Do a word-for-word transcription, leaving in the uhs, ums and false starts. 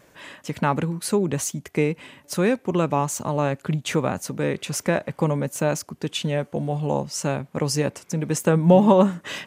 Těch návrhů jsou desítky. Co je podle vás ale klíčové, co by české ekonomice skutečně pomohlo se rozjet? Kdybyste mohl